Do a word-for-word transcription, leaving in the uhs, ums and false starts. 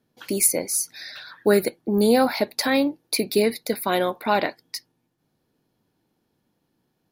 thesis, with neoheptine to give the final product.